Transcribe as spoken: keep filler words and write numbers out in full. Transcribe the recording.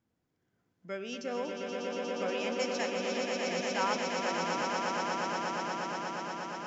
Burrito, coriander chutney, and soft